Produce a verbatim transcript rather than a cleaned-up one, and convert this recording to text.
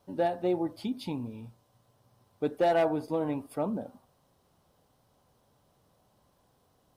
that they were teaching me, but that I was learning from them.